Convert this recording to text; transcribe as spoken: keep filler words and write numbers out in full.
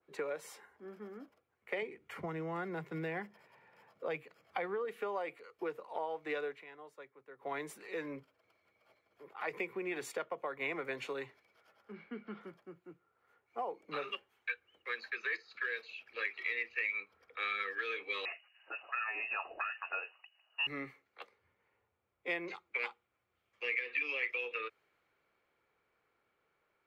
to us. Mm-hmm. Okay, twenty-one, nothing there. Like, I really feel like with all the other channels, like with their coins, and I think we need to step up our game eventually. oh, no. Coins, because they stretch like anything uh, really well. Mm-hmm. And but, like, I do like all the